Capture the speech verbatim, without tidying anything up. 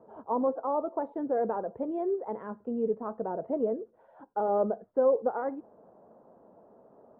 Almost all the questions are about opinions and asking you to talk about opinions. Um, so the argument